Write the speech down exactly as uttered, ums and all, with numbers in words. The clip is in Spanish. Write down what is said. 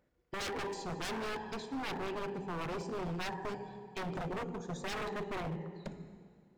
La taxonomía es una regla que favorece el enlace entre grupos sociales diferentes.